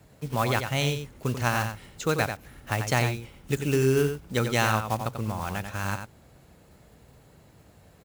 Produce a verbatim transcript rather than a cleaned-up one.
หมออยากให้คุณทาช่วยแบบหายใจลึกๆยาวๆพร้อมกับคุณหมอนะครับ